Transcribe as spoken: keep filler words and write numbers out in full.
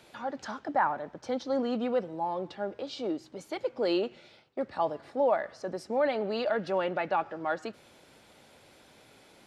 hard to talk about and potentially leave you with long-term issues, specifically your pelvic floor. So this morning we are joined by Doctor Marcy